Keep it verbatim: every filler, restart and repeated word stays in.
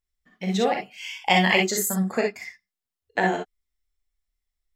enjoy. And I just some quick uh,